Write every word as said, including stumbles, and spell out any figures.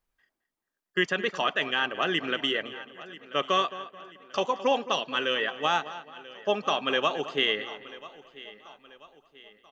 คือฉันไปขอแต่งงานแต่ว่าริมระเบียงแล้วก็เขาก็โพร่งตอบมาเลยอะว่าโพร่งตอบมาเลยว่าโอเค